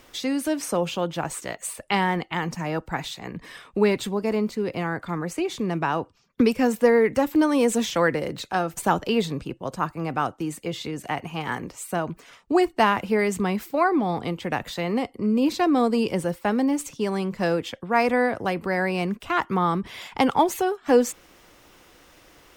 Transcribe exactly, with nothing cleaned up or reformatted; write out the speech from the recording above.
issues of social justice and anti-oppression, which we'll get into in our conversation about, because there definitely is a shortage of South Asian people talking about these issues at hand. So with that, here is my formal introduction. Nisha Modi is a feminist healing coach, writer, librarian, cat mom, and also hosts